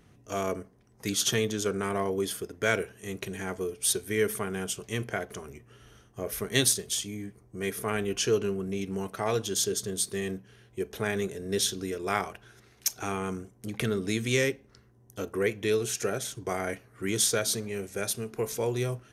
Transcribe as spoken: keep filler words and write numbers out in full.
um, these changes are not always for the better and can have a severe financial impact on you. Uh, for instance, you may find your children will need more college assistance than your planning initially allowed. Um, you can alleviate a great deal of stress by reassessing your investment portfolio